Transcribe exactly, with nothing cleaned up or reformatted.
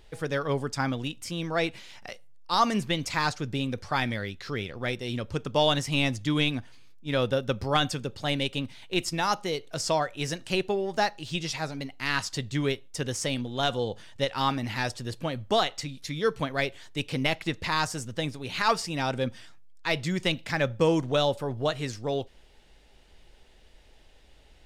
for their Overtime Elite team, right? Amon's been tasked with being the primary creator, right? They, you know, put the ball in his hands, doing, you know, the, the brunt of the playmaking. It's not that Ausar isn't capable of that. He just hasn't been asked to do it to the same level that Amon has to this point. But to, to your point, right, the connective passes, the things that we have seen out of him, I do think kind of bode well for what his role